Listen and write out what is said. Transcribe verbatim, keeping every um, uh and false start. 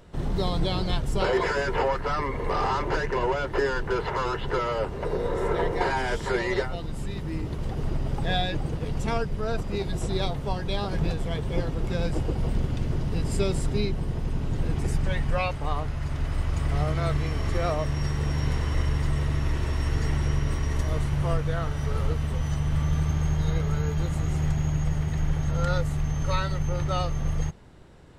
Going down that side. Hey, transports, I'm, uh, I'm taking a left here at this first uh, pad, so you got... On the C B. Yeah, it, it's hard for us to even see how far down it is right there because it's so steep. It's a straight drop off. I don't know if you can tell how far down it goes. But anyway, this is us climbing for about